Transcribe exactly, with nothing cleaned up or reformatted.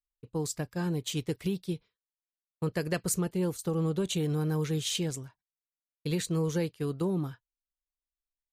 и полстакана, чьи-то крики. Он тогда посмотрел в сторону дочери, но она уже исчезла. И лишь на лужайке у дома